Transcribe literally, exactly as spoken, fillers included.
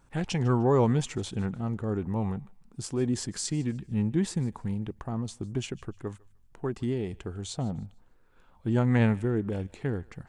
Hatching her royal mistress in an unguarded moment, this lady succeeded in inducing the queen to promise the bishopric of Poitiers to her son, a young man of very bad character.